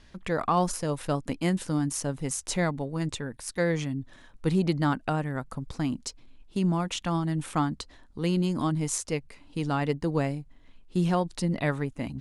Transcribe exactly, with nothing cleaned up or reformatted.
Doctor also felt the influence of his terrible winter excursion, but he did not utter a complaint. He marched on in front, leaning on his stick. He lighted the way. He helped in everything.